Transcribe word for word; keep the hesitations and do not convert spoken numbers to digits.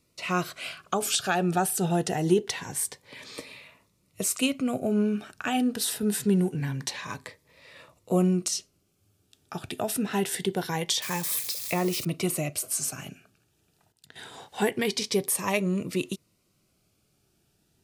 Tag aufschreiben, was du heute erlebt hast. Es geht nur um ein bis fünf Minuten am Tag. Und auch die Offenheit für die Bereitschaft, ehrlich mit dir selbst zu sein. Heute möchte ich dir zeigen, wie ich